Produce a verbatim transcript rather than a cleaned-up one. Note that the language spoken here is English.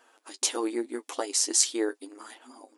I tell you, your place is here in my home.